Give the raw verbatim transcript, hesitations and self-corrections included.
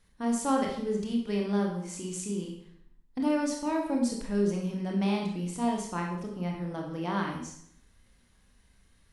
I saw that he was deeply in love with Cece, and I was far from supposing him the man to be satisfied with looking at her lovely eyes.